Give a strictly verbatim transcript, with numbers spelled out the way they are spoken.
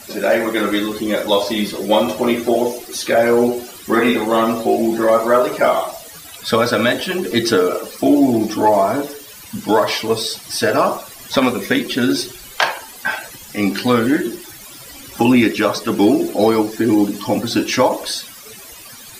Today we're going to be looking at Lossie's one twenty-fourth scale ready-to-run four-wheel drive rally car. So as I mentioned, it's a four-wheel drive brushless setup. Some of the features include fully adjustable oil-filled composite shocks,